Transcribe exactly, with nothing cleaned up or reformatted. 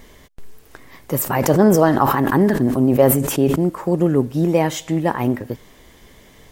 Des Weiteren sollen auch an anderen Universitäten Kodologie-Lehrstühle eingerichtet werden.